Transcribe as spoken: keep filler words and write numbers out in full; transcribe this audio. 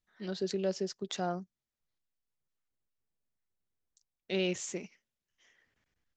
No sé si lo has escuchado. Ese.